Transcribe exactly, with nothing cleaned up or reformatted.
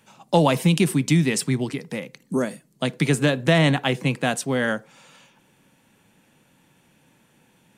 oh, I think if we do this, we will get big. Right. Like, because that then I think that's where